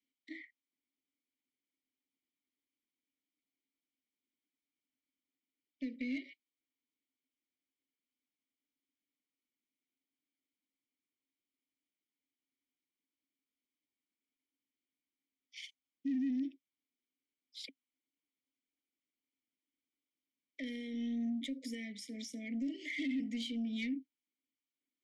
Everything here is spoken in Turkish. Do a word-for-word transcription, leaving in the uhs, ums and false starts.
Tabii. Hı hı. Emm, çok güzel bir soru sordun. Düşüneyim.